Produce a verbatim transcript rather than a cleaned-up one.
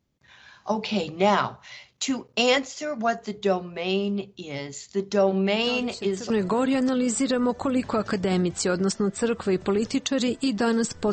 Okay, now, to answer what the domain is, the domain is... U Crnoj Gori analiziramo koliko akademici, odnosno crkva i političari, i danas